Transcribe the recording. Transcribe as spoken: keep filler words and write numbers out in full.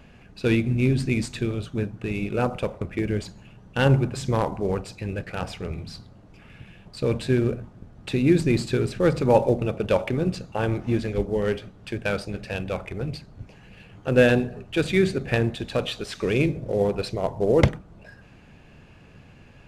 So you can use these tools with the laptop computers and with the smart boards in the classrooms. So to to use these tools, first of all, open up a document. I'm using a Word two thousand ten document. And then just use the pen to touch the screen or the smart board.